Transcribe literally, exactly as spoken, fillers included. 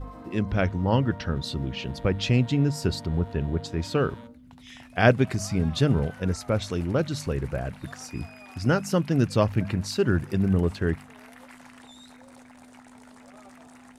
impact longer-term solutions by changing the system within which they serve. Advocacy in general, and especially legislative advocacy, is not something that's often considered in the military